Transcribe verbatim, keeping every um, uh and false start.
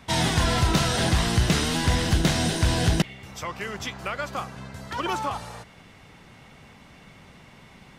初球打ち流した、取りました。